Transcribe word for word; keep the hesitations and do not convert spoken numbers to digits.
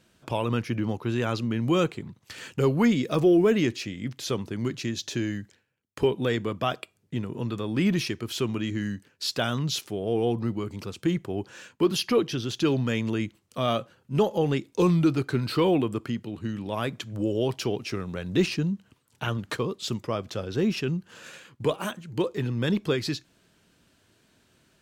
parliamentary democracy hasn't been working. Now, we have already achieved something, which is to put Labour back, you know, under the leadership of somebody who stands for ordinary working class people, but the structures are still mainly uh, not only under the control of the people who liked war, torture and rendition and cuts and privatisation, but, but in many places